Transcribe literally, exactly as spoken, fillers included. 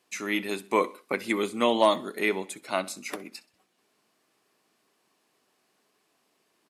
to read his book, but he was no longer able to concentrate.